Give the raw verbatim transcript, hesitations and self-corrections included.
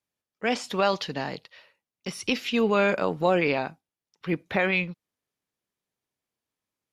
Rest well tonight, as if you were a warrior preparing